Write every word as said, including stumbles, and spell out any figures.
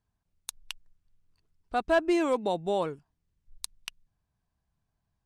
Papa bi robɔ ball.